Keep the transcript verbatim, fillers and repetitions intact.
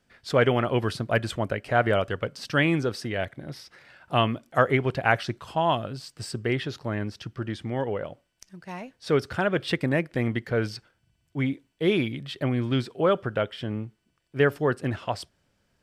So I don't want to oversimplify. I just want that caveat out there. But strains of C. acnes um, are able to actually cause the sebaceous glands to produce more oil. Okay. So it's kind of a chicken egg thing because we age and we lose oil production. Therefore, it's inhospitable.